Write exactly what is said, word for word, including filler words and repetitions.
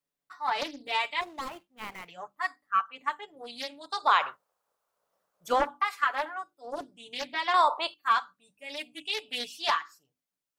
হয় ladder like ম্যানারে, অর্থাৎ ধাপে ধাপে মইয়ের মতো বাড়ে। জ্বরটা সাধারণত দিনের বেলা অপেক্ষা বিকেলের দিকে বেশি আসে।